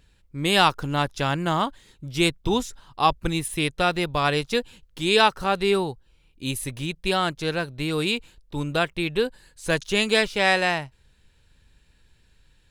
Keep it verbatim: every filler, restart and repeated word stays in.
में आखना चाह्न्नां जे तुस अपनी सेह्ता दे बारे च केह् आखा दे ओ। इसगी ध्यान च रखदे होई तुं'दा ढिड्ड सच्चें गै शैल ऐ।